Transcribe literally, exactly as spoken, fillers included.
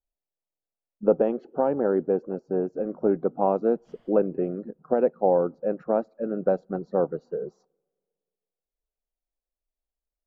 The bank's primary businesses include deposits, lending, credit cards, and trust and investment services.